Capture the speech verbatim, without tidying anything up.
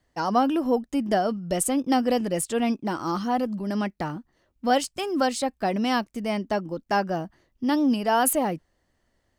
ಯಾವಾಗ್ಲೂ ಹೋಗ್ತಿದ್ದ ಬೆಸೆಂಟ್ ನಗರದ್ ರೆಸ್ಟೋರೆಂಟ್‌ನ ಆಹಾರದ್ ಗುಣಮಟ್ಟ ವರ್ಷದಿಂದ್ ವರ್ಷಕ್ ಕಡ್ಮೆ ಆಗ್ತಿದೆ ಅಂತ ಗೊತ್ತಾಗ ನಂಗ್ ನಿರಾಸೆ ಆಯ್ತು.